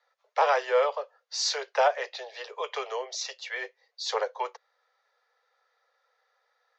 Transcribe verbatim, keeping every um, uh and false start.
Par ailleurs, Ceuta est une ville autonome située sur la côte